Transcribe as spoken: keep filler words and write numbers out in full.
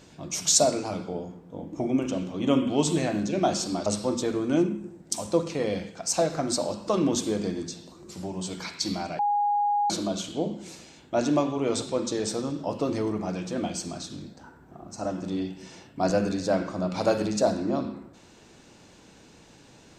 축사를 하고 또 복음을 전파하고 이런 무엇을 해야 하는지를 말씀하시고, 다섯 번째로는 어떻게 사역하면서 어떤 모습이어야 되는지, 두보롯을 갖지 마라 말씀하시고, 마지막으로 여섯 번째에서는 어떤 대우를 받을지를 말씀하십니다. 사람들이 맞아들이지 않거나 받아들이지 않으면